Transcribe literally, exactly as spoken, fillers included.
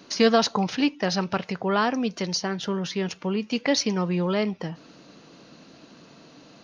resolució dels conflictes, en particular mitjançant solucions polítiques i no violentes.